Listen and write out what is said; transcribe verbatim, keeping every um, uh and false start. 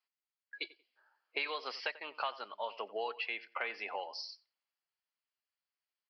He, he was a second cousin of the war chief Crazy Horse.